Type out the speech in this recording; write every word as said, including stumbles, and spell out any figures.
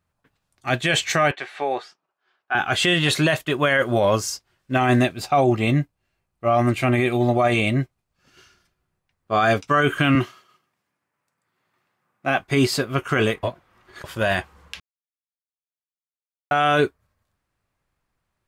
I just tried to force that. I should have just left it where it was, knowing that it was holding, rather than trying to get it all the way in. But I have broken that piece of acrylic off there. So